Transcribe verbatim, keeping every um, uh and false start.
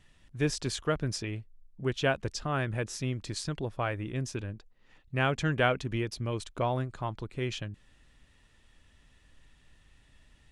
This discrepancy, which at the time had seemed to simplify the incident, now turned out to be its most galling complication.